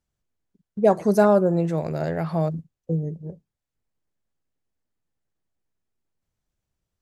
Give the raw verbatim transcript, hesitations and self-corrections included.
比较枯燥的那种的，然后对对对。